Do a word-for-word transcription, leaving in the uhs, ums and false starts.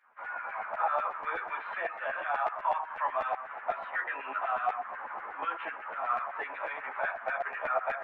uh, was sent uh, off from a, a stricken uh, merchant uh, thing in Babylon.